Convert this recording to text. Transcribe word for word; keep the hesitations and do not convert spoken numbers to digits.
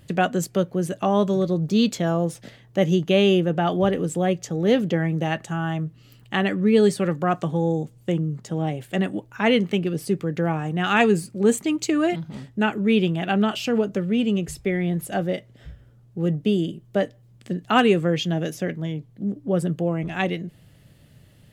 about this book was all the little details that he gave about what it was like to live during that time. And it really sort of brought the whole thing to life. And it, I didn't think it was super dry. Now, I was listening to it, mm-hmm. not reading it. I'm not sure what the reading experience of it would be, but the audio version of it certainly wasn't boring. I didn't.